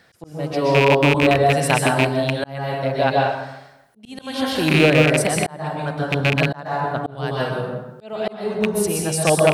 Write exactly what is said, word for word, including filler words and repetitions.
medyo popular kasi sabi ni Ryan Ortega, hindi naman siya failure kasi ang dami mong natutunan, ang dami mong nakuha na. Pero I would say na sobrang